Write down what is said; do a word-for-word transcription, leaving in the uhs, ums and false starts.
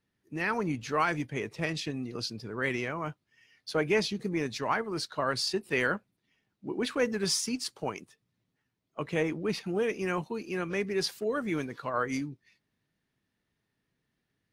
now when you drive, you pay attention, you listen to the radio. So I guess you can be in a driverless car, sit there. Which way do the seats point? Okay, which, you know, who, you know, maybe there's four of you in the car. Are you